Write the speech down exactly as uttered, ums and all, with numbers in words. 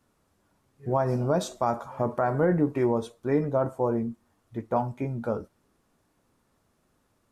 While in Westpac, her primary duty was plane guard forwarding the Tonkin Gulf.